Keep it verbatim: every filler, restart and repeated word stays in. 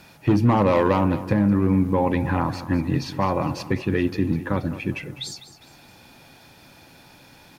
His mother ran a ten-room boarding house and his father speculated in cotton futures.